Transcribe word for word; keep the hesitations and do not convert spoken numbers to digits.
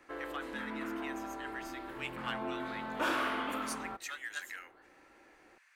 if I'm betting against Kansas every single week, I will make money. It was like two years ago.